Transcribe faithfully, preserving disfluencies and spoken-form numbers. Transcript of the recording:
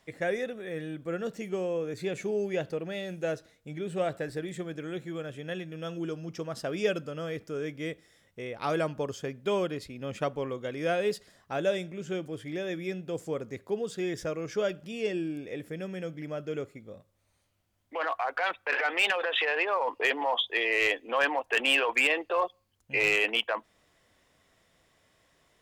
Javier, el pronóstico decía lluvias, tormentas, incluso hasta el Servicio Meteorológico Nacional en un ángulo mucho más abierto, ¿no? Esto de que eh, hablan por sectores y no ya por localidades. Hablaba incluso de posibilidad de vientos fuertes. ¿Cómo se desarrolló aquí el, el fenómeno climatológico? Bueno, acá en Pergamino, gracias a Dios, hemos eh, no hemos tenido vientos, eh, ni tampoco